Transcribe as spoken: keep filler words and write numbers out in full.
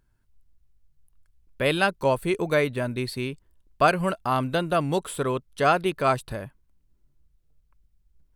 ਪਹਿਲਾਂ ਕੌਫੀ ਉਗਾਈ ਜਾਂਦੀ ਸੀ, ਪਰ ਹੁਣ ਆਮਦਨ ਦਾ ਮੁੱਖ ਸਰੋਤ ਚਾਹ ਦੀ ਕਾਸ਼ਤ ਹੈ।